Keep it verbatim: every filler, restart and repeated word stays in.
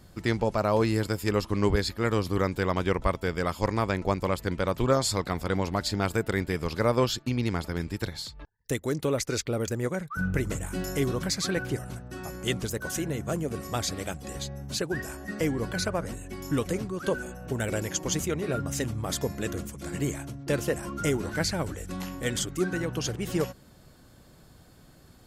El tiempo para hoy es de cielos con nubes y claros durante la mayor parte de la jornada. En cuanto a las temperaturas, alcanzaremos máximas de treinta y dos grados y mínimas de veintitrés. ¿Te cuento las tres claves de mi hogar? Primera, Eurocasa Selección. Ambientes de cocina y baño de los más elegantes. Segunda, Eurocasa Babel. Lo tengo todo. Una gran exposición y el almacén más completo en fontanería. Tercera, Eurocasa Outlet. En su tienda y autoservicio